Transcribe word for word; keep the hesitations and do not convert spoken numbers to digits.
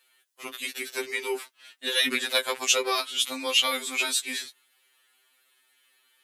krótkich tych terminów, jeżeli będzie taka potrzeba. Zresztą marszałek Zgorzelski